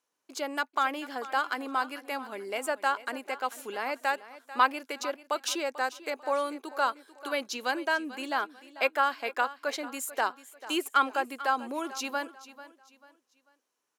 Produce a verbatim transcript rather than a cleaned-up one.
जेन्ना पाणी घालता आनी मागीर तें व्हडलें जाता आनी तेका फुलां येतात, मागीर तेचेर पक्षी येतात तें पळोवन तुका तुवें जिवनदान दिलां एका हेका कशें दिसता, तीच आमकां दिता मूळ जीवन